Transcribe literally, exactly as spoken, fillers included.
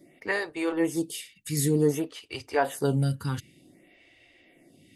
Biyolojik, fizyolojik ihtiyaçlarını karşı